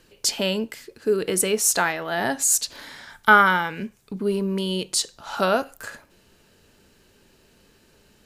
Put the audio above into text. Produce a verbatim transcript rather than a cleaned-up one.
Tank, who is a stylist. Um, we meet Hook.